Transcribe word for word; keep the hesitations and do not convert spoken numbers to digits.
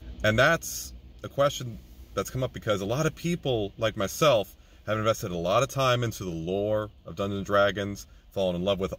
And that's a question that's come up because a lot of people like myself have invested a lot of time into the lore of Dungeons and Dragons, fallen in love with